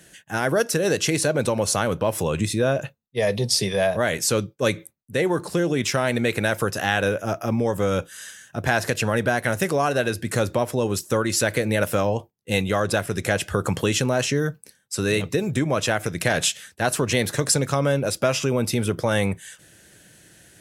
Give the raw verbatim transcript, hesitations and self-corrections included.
And I read today that Chase Edmonds almost signed with Buffalo. Did you see that? Yeah, I did see that. Right. So like they were clearly trying to make an effort to add a, a more of a, a pass catching running back. And I think a lot of that is because Buffalo was thirty-second in the N F L in yards after the catch per completion last year. So they yep. didn't do much after the catch. That's where James Cook's going to come in, especially when teams are playing